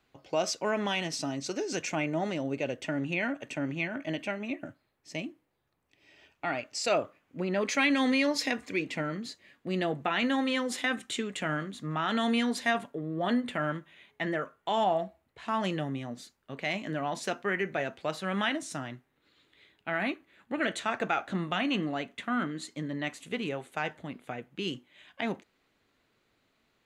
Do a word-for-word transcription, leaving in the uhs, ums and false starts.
a plus or a minus sign. So this is a trinomial. We got a term here, a term here, and a term here. See? All right, so we know trinomials have three terms. We know binomials have two terms. Monomials have one term, and they're all polynomials, okay? And they're all separated by a plus or a minus sign. All right? We're going to talk about combining like terms in the next video, five point five b. I hope